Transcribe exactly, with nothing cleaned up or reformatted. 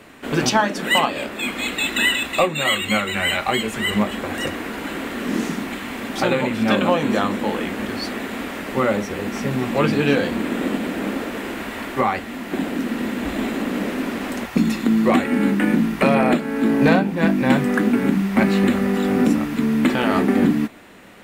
Was it Chariots of Fire? Oh no, no, no, no. I got something much better. So I don't even know. Turn the volume down fully. Just... Where is it? It's in what is it doing? Right. Right. Uh, no, no, no. Actually, no. Turn it up again.